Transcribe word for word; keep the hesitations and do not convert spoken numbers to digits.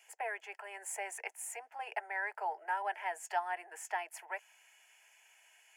Sperigiclian says it's simply a miracle no one has died in the state's re-